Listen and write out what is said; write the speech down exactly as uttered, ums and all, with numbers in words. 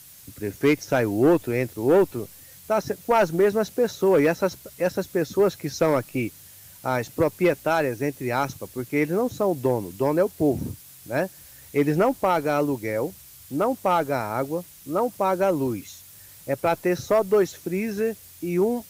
o prefeito, sai o outro, entra o outro, está com as mesmas pessoas. E essas, essas pessoas que são aqui as proprietárias, entre aspas, porque eles não são o dono, o dono é o povo, né? Eles não pagam aluguel, não pagam água, não pagam luz. É para ter só dois freezer e um